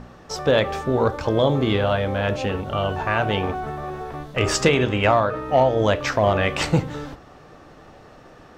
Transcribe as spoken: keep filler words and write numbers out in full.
Aspect for Columbia, I imagine, of having a state-of-the-art, all electronic